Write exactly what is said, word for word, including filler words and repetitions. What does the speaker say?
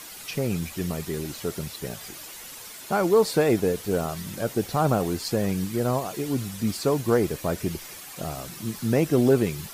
changed in my daily circumstances. I will say that um, at the time I was saying, you know, it would be so great if I could uh, make a living